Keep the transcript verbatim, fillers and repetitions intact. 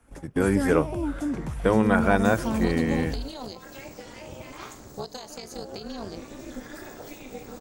Si te doy sincero, tengo unas ganas que...